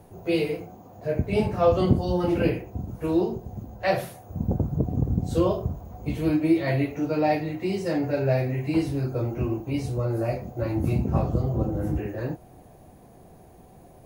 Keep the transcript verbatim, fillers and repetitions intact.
pay thirteen thousand four hundred to F. So it will be added to the liabilities and the liabilities will come to rupees one lakh nineteen thousand one hundred.